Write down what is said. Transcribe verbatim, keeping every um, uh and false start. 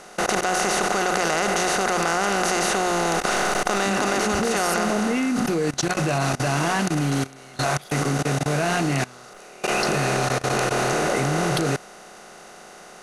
ti basi su quello che leggi, su romanzi, su come, no, come funziona? In questo momento è già da, da anni l'arte contemporanea